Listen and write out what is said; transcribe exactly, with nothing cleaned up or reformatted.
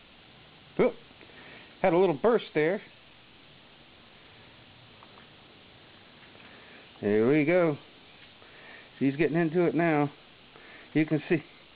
Oop, had a little burst there. There we go. He's getting into it now. You can see